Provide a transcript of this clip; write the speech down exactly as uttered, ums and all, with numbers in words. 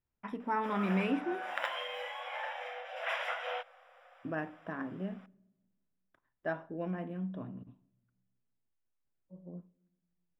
Que qual é o nome mesmo? Batalha da Rua Maria Antônia.